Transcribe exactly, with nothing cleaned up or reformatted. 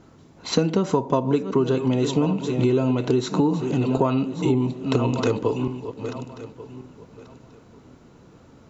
Centre for Public Project Management, Geylang Methodist School, and Kwan Im Tng Temple.